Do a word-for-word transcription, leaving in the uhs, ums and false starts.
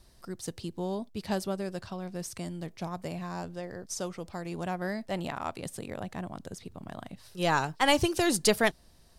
groups of people, because whether the color of their skin, their job they have, their social party, whatever, then yeah, obviously you're like, I don't want those people in my life. Yeah. And I think there's different